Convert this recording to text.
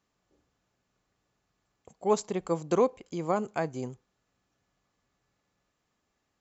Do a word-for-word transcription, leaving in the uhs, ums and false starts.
костриков дробь иван один